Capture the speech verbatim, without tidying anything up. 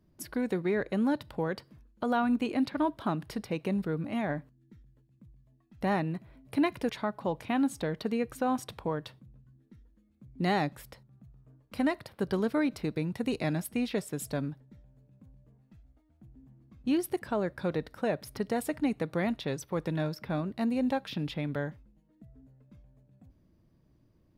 Screw the rear inlet port, allowing the internal pump to take in room air. Then, connect a charcoal canister to the exhaust port. Next, connect the delivery tubing to the anesthesia system. Use the color-coded clips to designate the branches for the nose cone and the induction chamber.